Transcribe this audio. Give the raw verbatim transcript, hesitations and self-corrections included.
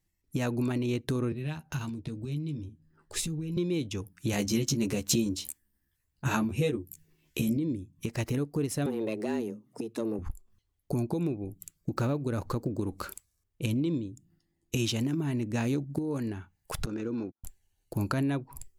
yaguma neyetororera aha mutwe gw'enimi kusha enimi egyo yagira ekiniga kingi. Aha muheru enimi ekateera kukoresa amahembe gaayo kwita omubu, kwonka omubu gukaba gurahuka kuguruka. Enimi eija n'amaani gaayo goona kutomera omubu kwonka nabwo